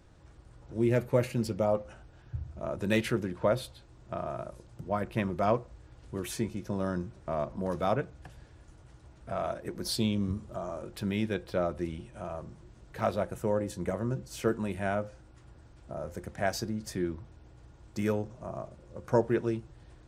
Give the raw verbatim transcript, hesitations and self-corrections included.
We have questions about uh, the nature of the request, uh, why it came about. We're seeking to learn uh, more about it. Uh, it would seem uh, to me that uh, the um, Kazakh authorities and government certainly have uh, the capacity to deal uh, appropriately